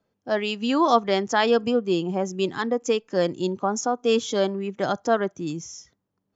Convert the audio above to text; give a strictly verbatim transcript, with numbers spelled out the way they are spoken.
A review of the entire building has been undertaken in consultation with the authorities.